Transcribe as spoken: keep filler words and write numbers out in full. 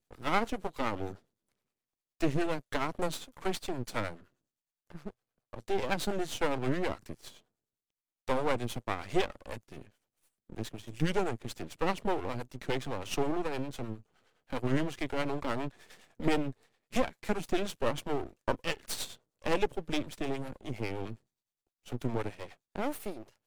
radioprogrammet. Det hedder Gartners Christian Time. Og det er sådan lidt Søren Ryge-agtigt. Dog er det så bare her, at hvad skal man sige, lytterne kan stille spørgsmål, og at de kører ikke så meget solo derinde, som hr. Ryge måske gør nogle gange. Men her kan du stille spørgsmål om alt. Alle problemstillinger i haven, som du måtte have. Det er fint.